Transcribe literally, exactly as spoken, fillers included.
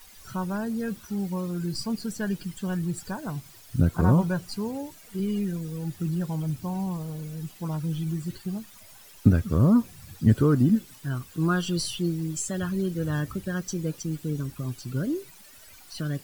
travaille pour euh, le Centre social et culturel d'Escales, à la Roberto, et euh, on peut dire en même temps euh, pour la Régie des écrivains. D'accord. Et toi, Odile? Alors, moi, je suis salariée de la coopérative d'activité et d'emploi Antigone, sur la